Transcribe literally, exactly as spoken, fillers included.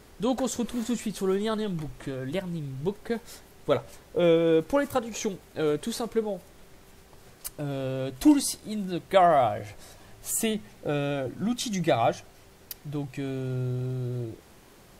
Donc on se retrouve tout de suite sur le Learning Book. Euh, Learning Book. Voilà. Euh, pour les traductions, euh, tout simplement, euh, Tools in the Garage, c'est euh, l'outil du garage. Donc, euh,